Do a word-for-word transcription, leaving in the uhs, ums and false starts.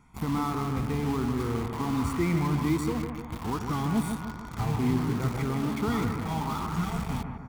come out on a day where you're running steam or diesel or Thomas. I'll be your conductor on the train.